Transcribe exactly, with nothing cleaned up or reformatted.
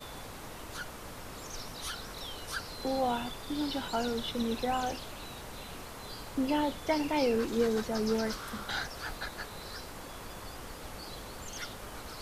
哇，听上去好有趣！你知道，你知道加拿大有也有个叫 U R C 吗？